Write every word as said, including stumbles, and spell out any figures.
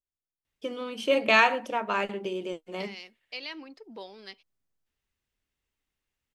que não enxergaram o trabalho dele, né? É, ele é muito bom, né?